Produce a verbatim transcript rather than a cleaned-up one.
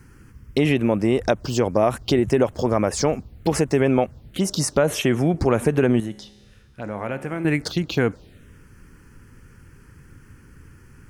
Et j'ai demandé à plusieurs bars quelle était leur programmation pour cet événement. Qu'est-ce qui se passe chez vous pour la fête de la musique ? Alors à la Taverne électrique,